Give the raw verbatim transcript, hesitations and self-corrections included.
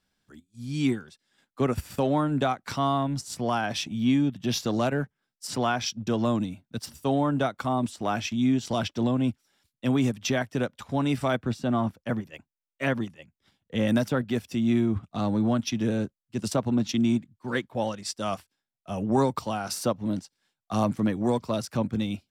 for years. Go to thorn.com slash you, just a letter, slash Delony. That's thorn.com slash you slash Delony. And we have jacked it up twenty-five percent off everything, everything. And that's our gift to you. Uh, we want you to get the supplements you need. Great quality stuff, uh, world-class supplements um, from a world-class company.